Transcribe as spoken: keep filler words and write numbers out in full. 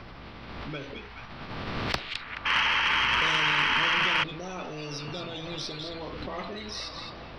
Beh, and what we're gonna do now is we're gonna use some more properties.